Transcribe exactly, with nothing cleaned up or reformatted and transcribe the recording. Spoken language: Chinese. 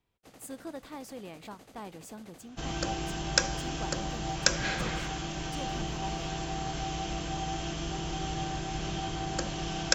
此刻的太岁脸上带着镶着金块的眼睛，尽管他根本就没见识，就看他把眼